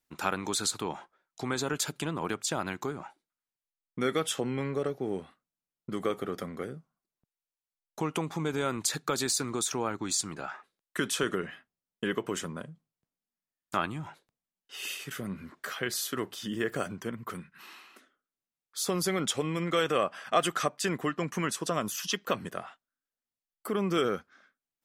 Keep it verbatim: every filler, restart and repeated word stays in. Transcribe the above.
다른 곳에서도 구매자를 찾기는 어렵지 않을 거요. 내가 전문가라고 누가 그러던가요? 골동품에 대한 책까지 쓴 것으로 알고 있습니다. 그 책을 읽어보셨나요? 아니요. 이런, 갈수록 이해가 안 되는군. 선생은 전문가에다 아주 값진 골동품을 소장한 수집가입니다. 그런데